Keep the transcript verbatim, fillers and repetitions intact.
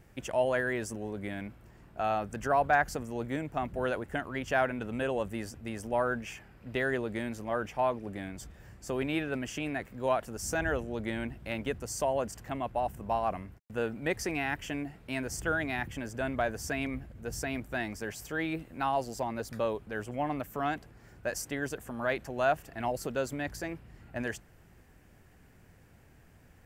reach all areas of the lagoon. Uh, the drawbacks of the lagoon pump were that we couldn't reach out into the middle of these, these large dairy lagoons and large hog lagoons. So we needed a machine that could go out to the center of the lagoon and get the solids to come up off the bottom. The mixing action and the stirring action is done by the same, the same things. There's three nozzles on this boat. There's one on the front that steers it from right to left and also does mixing, and there's